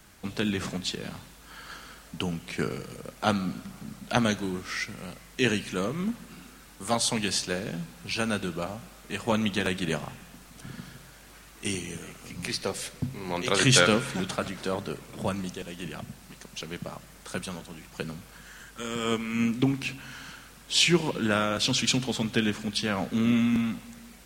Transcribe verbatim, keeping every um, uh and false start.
comme telles les frontières. Donc, euh, à, à ma gauche, euh, Éric Lhomme, Vincent Gessler, Jeanne Debat et Juan Miguel Aguilera. Et, euh, Christophe, mon et Christophe, le traducteur de Juan Miguel Aguilera. Mais comme je n'avais pas très bien entendu le prénom. Euh, donc, sur la science-fiction transcende-t-elle les frontières, on...